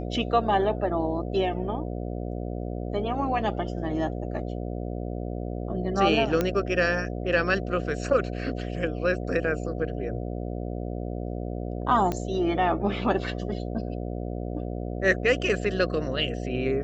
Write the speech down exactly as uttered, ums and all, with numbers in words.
chico malo pero tierno. Tenía muy buena personalidad Kakashi. Aunque no Sí, hablaba. lo único que era, era mal profesor, pero el resto era súper bien. Ah, sí, era muy mal profesor. Es que hay que decirlo como es, y